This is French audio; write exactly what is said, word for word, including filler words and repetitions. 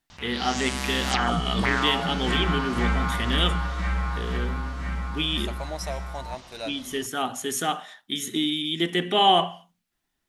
Et avec euh, Ruben Amorim, le nouveau entraîneur. Euh, oui, ça commence à reprendre un peu la oui, c'est ça, c'est ça. Il n'était pas,